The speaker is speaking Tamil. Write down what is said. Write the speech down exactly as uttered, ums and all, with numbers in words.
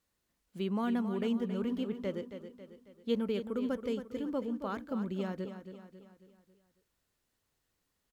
விமானம் உடைந்து நொறுங்கிவிட்டது. என்னுடைய குடும்பத்தை திரும்பவும் பார்க்க முடியாது.